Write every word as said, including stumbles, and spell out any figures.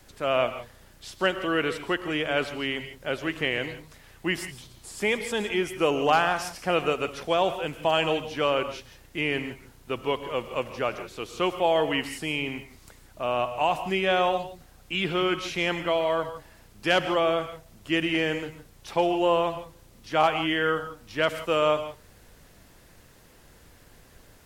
to sprint through it as quickly as we as we can. We've Samson is the last, kind of the, the twelfth and final judge in the book of, of Judges. So, so far we've seen uh, Othniel, Ehud, Shamgar, Deborah, Gideon, Tola, Jair, Jephthah,